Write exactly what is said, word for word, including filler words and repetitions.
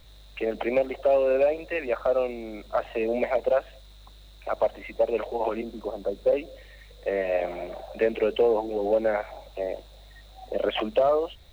que en el primer listado de veinte viajaron hace un mes atrás a participar de los Juegos Olímpicos en Taipei. Eh, dentro de todos hubo buenos eh, resultados.